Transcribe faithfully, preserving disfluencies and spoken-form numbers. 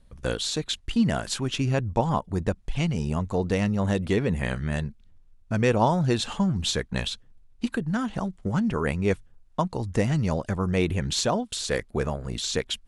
of the six peanuts which he had bought with the penny Uncle Daniel had given him, and amid all his homesickness, he could not help wondering if Uncle Daniel ever made himself sick with only six